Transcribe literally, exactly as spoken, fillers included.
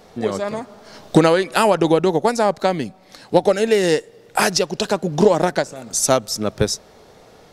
Okay. Sana. Kuna wengi ah wadogo wadogo kwanza upcoming wako na ile haja kutaka kugrow haraka sana. Subs na pesa.